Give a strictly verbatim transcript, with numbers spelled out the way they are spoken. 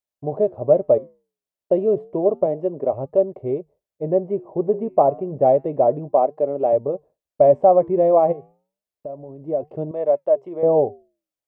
मूंखे ख़बर पई त इहो स्टोर पंहिंजनि ग्राहकनि खे इन्हनि जी ख़ुद जी पार्किंग जाइ ते गाॾियूं पार्क करण लाइ बि पैसा वठी रहियो आहे, त मुंहिंजी अखियुनि में रतु अची वियो।